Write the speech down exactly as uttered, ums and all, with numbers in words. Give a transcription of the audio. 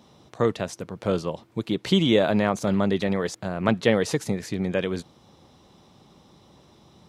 protest the proposal. Wikipedia announced on Monday, January uh, Monday, January sixteenth, excuse me, that it was